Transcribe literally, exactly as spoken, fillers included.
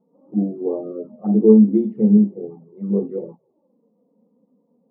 who were undergoing retraining for newer jobs.